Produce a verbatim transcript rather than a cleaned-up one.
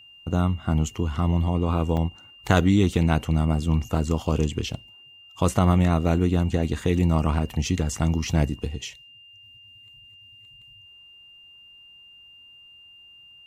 آدم هنوز تو همون حال و هوام، طبیعیه که نتونم از اون فضا خارج بشم. خواستم همین اول بگم که اگه خیلی ناراحت میشید اصلا گوش ندید بهش.